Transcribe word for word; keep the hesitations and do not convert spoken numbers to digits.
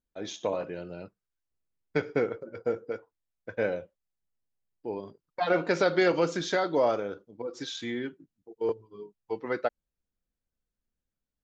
a história, né? É. Pô. Cara, quer saber? Eu vou assistir agora. Eu vou assistir. Vou, vou aproveitar.